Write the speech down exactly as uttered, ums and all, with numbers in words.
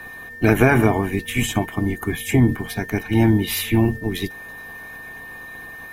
La veuve a revêtu son premier costume pour sa quatrième mission aux États-Unis.